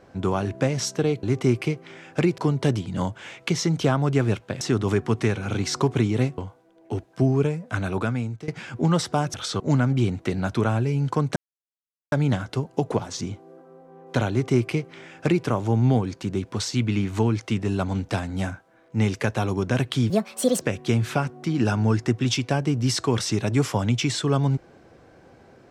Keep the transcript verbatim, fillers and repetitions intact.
alpestre le teche contadino che sentiamo di aver perso, dove poter riscoprire, oppure, analogamente, uno spazio, un ambiente naturale incontaminato o quasi. Tra le teche ritrovo molti dei possibili volti della montagna. Nel catalogo d'archivio si rispecchia infatti la molteplicità dei discorsi radiofonici sulla montagna.